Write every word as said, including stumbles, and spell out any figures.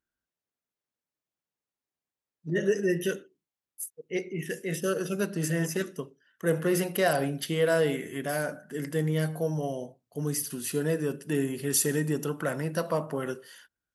De, de- de hecho, e- eso, eso eso que tú dices es cierto. Por ejemplo, dicen que Da Vinci era de, era, él tenía como, como instrucciones de, ot- de seres de otro planeta para poder